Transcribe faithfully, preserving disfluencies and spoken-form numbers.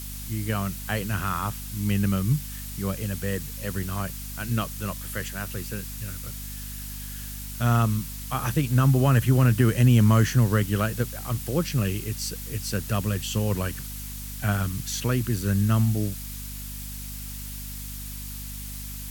you're going eight and a half minimum. You are in a bed every night. Uh, not they're not professional athletes, you know, but um, I think number one, if you want to do any emotional regulate, unfortunately, it's it's a double-edged sword. Like um, sleep is the number